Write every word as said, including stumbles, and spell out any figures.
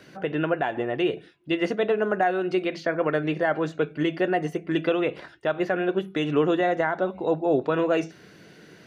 Paytm number डाल देना, ठीक है। जैसे पेटीएम नंबर डाल दो, नीचे गेट स्टार्ट का बटन दिख रहा है, आपको उस पर क्लिक करना है। जैसे क्लिक करोगे तो आपके सामने कुछ पेज लोड हो जाएगा, जहाँ पर आपको ओपन होगा इस